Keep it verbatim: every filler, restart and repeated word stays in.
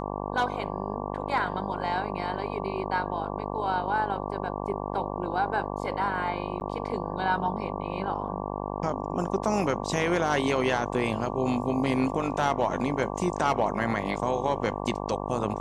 เราเห็นทุกอย่างมาหมดแล้วอย่างเงี้ยแล้วอยู่ดีๆตาบอดไม่กลัวว่าเราจะแบบจิตตกหรือว่าแบบเสียดายคิดถึงเวลามองเห็นอย่างนี้หรอครับมันก็ต้องแบบใช้เวลาเยียวยาตัวเองครับผมผมเห็นคนตาบอดนี่แบบที่ตาบอดใหม่ๆเขาก็แบบจิตตกพอสมควร